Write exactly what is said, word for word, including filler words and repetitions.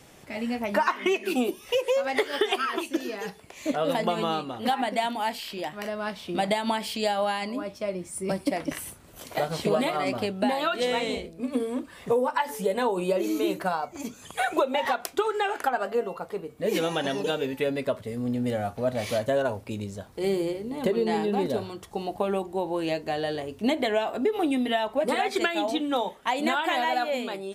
kalinga kanyinyi abadiko kanyasiya agamba mama nga madamu Ashia madamu Ashia madamu Ashia wani wa Charles wa Charles nayo kimanyi owa Asia nawo yali makeup gwe makeup tuna bakala bagendo kakebe naye mama namugambe bitu ya makeup tebimunyumira lakubata atagala kukiriza eh tebimunyumira omuntu kumukolo gobo yagala like nedda bimunyumira lakubata nayo kimanyi tinno ayina kala ye